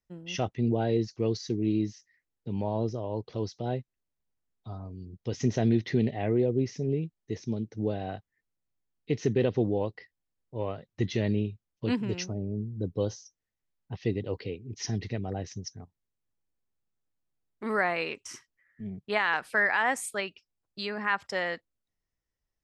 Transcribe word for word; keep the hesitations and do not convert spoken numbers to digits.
Mm. shopping-wise, groceries, the malls are all close by. Um, but since I moved to an area recently this month where it's a bit of a walk or the journey, or the Mm-hmm. train, the bus, I figured, okay, it's time to get my license now. Right. Mm. Yeah, for us, like you have to